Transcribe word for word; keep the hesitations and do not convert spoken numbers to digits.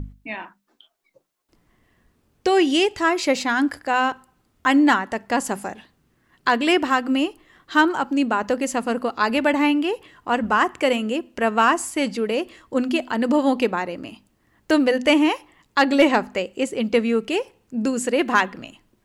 yeah. तो ये था शशांक का अन्ना तक का सफ़र। अगले भाग में हम अपनी बातों के सफ़र को आगे बढ़ाएंगे और बात करेंगे प्रवास से जुड़े उनके अनुभवों के बारे में। तो मिलते हैं अगले हफ्ते इस इंटरव्यू के दूसरे भाग में।